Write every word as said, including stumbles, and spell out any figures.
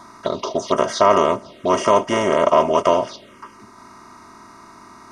等屠夫的砂轮磨削边缘而磨刀。